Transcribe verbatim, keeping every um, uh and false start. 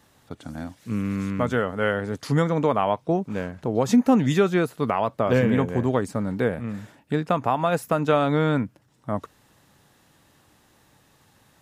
잖아요. 음. 맞아요. 네, 그래서 두 명 정도가 나왔고 네. 또 워싱턴 위저즈에서도 나왔다 네, 지금 이런 네, 보도가 있었는데 음. 일단 바마에스 단장은 어,